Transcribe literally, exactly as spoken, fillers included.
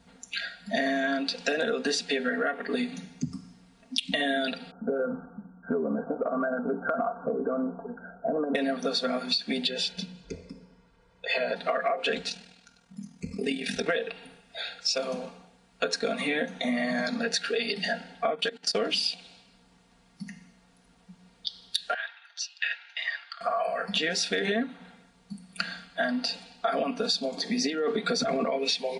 and then it'll disappear very rapidly, and the fuel emissions automatically turn off, so we don't need to animate any of those values. We just had our object leave the grid. So let's go in here and let's create an object source. Let's add in our geosphere here, and I want the smoke to be zero because I want all the smoke